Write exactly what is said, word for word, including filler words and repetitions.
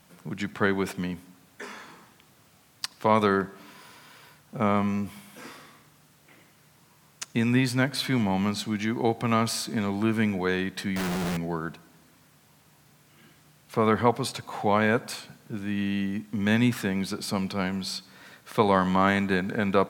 Would you pray with me? Father, um, in these next few moments, would you open us in a living way to your living word? Father, help us to quiet the many things that sometimes fill our mind and end up